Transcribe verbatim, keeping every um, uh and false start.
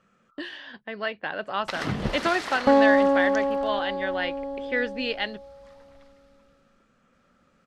I like that, that's awesome. It's always fun when they're inspired by people and you're like, "Here's the end"